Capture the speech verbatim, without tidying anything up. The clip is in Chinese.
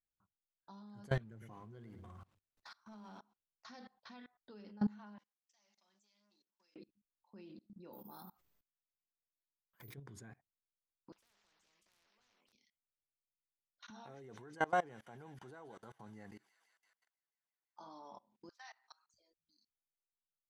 他啊，在你的房子里吗？他他他对，那他在房间里会会有吗？还真不在。他呃，也不是在外边，反正不在我的房间里。哦，不在房间里。